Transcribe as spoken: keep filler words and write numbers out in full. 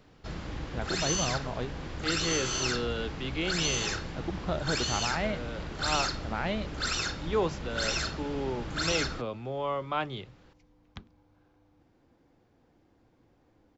Là cũng ấy mà ông nội. This is beginning. Là cũng hơi, hơi bị thoải mái. Uh, thoải mái. Used to make more money.